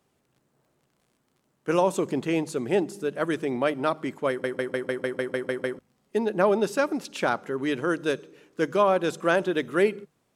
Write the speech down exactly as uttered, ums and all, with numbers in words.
But it also contains some hints that everything might not be quite right, right, right, right, right, right, right, right. In the, now, in the seventh chapter, we had heard that, that God has granted a great